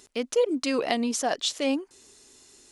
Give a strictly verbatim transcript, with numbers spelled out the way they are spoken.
It didn't do any such thing.